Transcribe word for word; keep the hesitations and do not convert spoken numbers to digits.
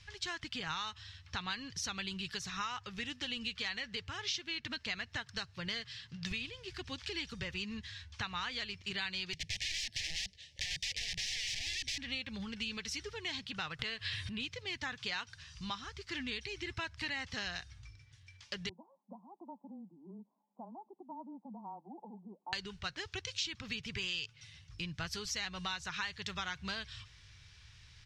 ජාතිකයා තමන් සමලිංගික සහ විරුද්ධ ලිංගික යන දෙපාර්ශවයටම කැමැත්තක් දක්වන ද්විලිංගික පුද්ගලයෙකු බැවින් තමා යලිත් ඉරානයේ වෙත මුහුණ දීමට සිදුවන හැකි බවට නීතිමය තර්කයක් මහාධිකරණයට ඉදිරිපත් කර ඇත. දහඅට වසරේදී සරණාගත භාවය සඳහා වූ ඔහුගේ ආයුධපත ප්‍රතික්ෂේප වී තිබේ. ඉන්පසු සෑම මාස හයකට වරක්ම